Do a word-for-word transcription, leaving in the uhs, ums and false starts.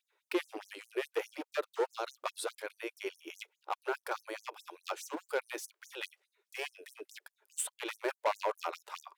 کہ ہمایوں نے دہلی پر دو بار قبضہ کرنے کے لیے اپنا کامیاب حملہ شروع کرنے سے پہلے تین دن تک اس قلعے میں پڑاؤ ڈالا تھا۔